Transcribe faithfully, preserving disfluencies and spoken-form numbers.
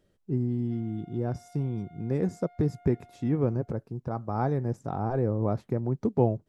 E, e assim, nessa perspectiva, né, para quem trabalha nessa área, eu acho que é muito bom.